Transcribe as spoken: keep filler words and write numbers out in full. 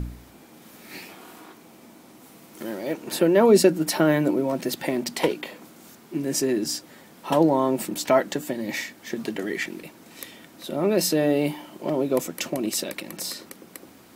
Alright, so now we set the time that we want this pan to take. And this is how long from start to finish should the duration be. So I'm going to say, why don't we go for twenty seconds.